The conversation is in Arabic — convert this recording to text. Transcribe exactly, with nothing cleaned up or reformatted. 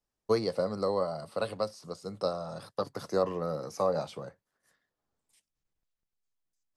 وهي فاهم اللي هو فراخ بس بس انت اخترت اختيار آه، صايع شويه.